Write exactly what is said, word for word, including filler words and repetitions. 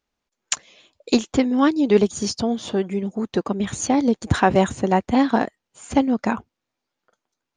Il témoigne de l'existence d'une route commerciale qui traverse la terre Sanoka.